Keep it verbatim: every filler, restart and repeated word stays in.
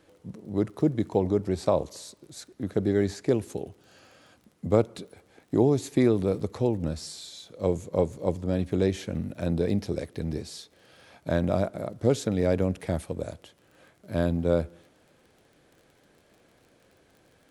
what could be called good results. You can be very skillful, but you always feel the, the coldness of, of, of the manipulation and the intellect in this. And I, uh, personally, I don't care for that. And uh,